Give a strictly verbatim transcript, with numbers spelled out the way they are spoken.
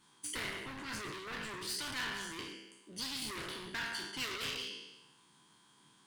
C'est composé de modules standardisés, divisés entre une partie théorique